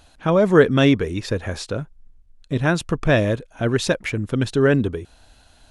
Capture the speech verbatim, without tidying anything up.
"However it may be," said Hester, "it has prepared a reception for Mister Enderby."